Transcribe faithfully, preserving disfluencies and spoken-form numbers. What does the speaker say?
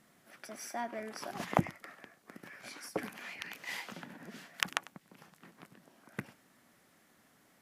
to seven, so just